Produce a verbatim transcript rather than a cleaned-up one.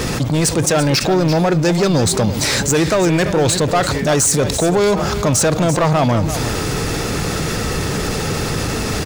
Дні спеціальної школи номер дев'яносто завітали не просто так, а й з святковою концертною програмою.